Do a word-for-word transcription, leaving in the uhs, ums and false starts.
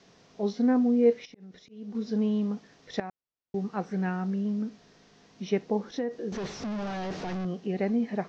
oznamuje všem příbuzným, přátelům a známým, že pohřeb zesnulé paní Ireny Hrachové